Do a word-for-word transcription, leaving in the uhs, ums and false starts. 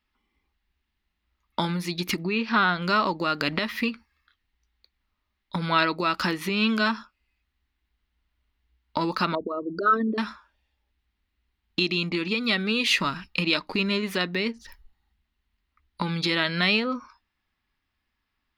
Omuzigiti gw'eihanga ogwa Gaddafi, omwaaro gwa Kazinga, obukama bwa Buganda, eirindiro ry'enyamaishwa erya Queen Elizabeth, omugyera Nile.